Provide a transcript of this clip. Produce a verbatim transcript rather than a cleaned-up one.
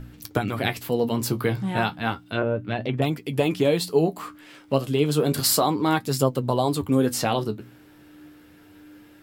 Ik ben nog echt volop aan het zoeken. Ja. Ja, ja. Uh, ik, denk, ik denk juist ook, wat het leven zo interessant maakt, is dat de balans ook nooit hetzelfde